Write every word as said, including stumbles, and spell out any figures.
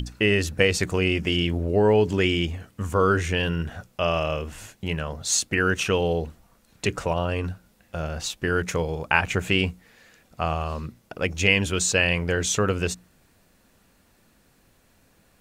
is basically the worldly version of, you know, spiritual decline, uh, spiritual atrophy. Um, like James was saying, there's sort of this